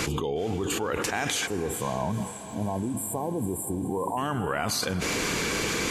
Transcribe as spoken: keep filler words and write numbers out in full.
gold, which were attached to the throne, and on each side of the seat were armrests and